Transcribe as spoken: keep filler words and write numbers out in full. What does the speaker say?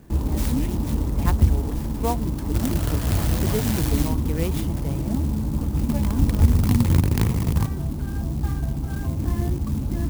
The capital was thronged with people, for this was Inauguration Day.